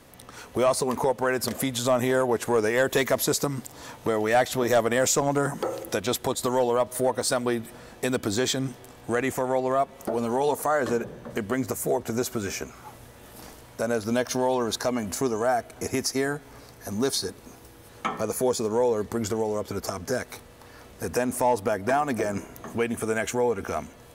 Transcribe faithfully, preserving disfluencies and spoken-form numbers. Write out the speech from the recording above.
We also incorporated some features on here, which were the air take-up system, where we actually have an air cylinder that just puts the roller up fork assembly in the position, ready for roller up. When the roller fires it, it brings the fork to this position. Then as the next roller is coming through the rack, it hits here and lifts it. By the force of the roller, it brings the roller up to the top deck. It then falls back down again, waiting for the next roller to come.